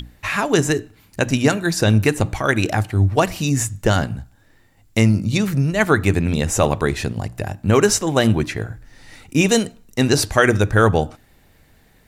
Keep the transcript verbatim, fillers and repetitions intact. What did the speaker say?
How is it that the younger son gets a party after what he's done? And you've never given me a celebration like that. Notice the language here. Even in this part of the parable,